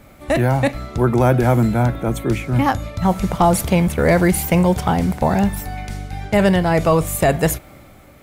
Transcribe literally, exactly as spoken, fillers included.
Yeah, we're glad to have him back, that's for sure. Yeah, Healthy Paws came through every single time for us. Evan and I both said this.